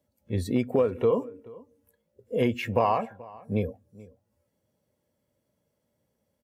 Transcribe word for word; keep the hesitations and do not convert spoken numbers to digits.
is equal to h bar nu.